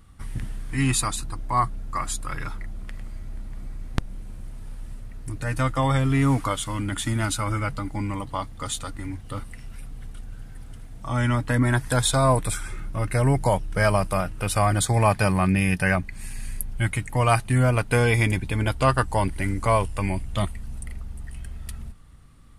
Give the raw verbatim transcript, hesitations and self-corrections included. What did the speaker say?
viisastetta pakkasta ja mutta ei täällä kauhean liukas onneksi, sinänsä on hyvä, että on kunnolla pakkastakin, mutta ainoa, että ei mennä tässä autossa oikein luko pelata, että saa aina sulatella niitä ja nytkin kun lähti yöllä töihin, niin piti mennä takakonttin kautta, mutta